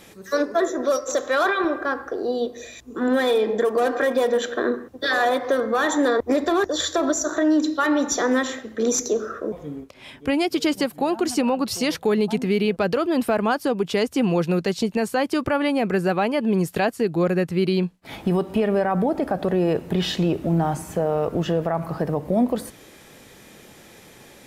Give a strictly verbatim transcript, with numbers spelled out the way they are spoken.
Он тоже был сапером, как и мой другой прадедушка. Да, это важно для того, чтобы сохранить память о наших близких. Принять участие в конкурсе могут все школьники Твери. Подробную информацию об участии можно уточнить на сайте Управления образования администрации города Твери. И вот первые работы, которые пришли у нас уже в рамках этого конкурса,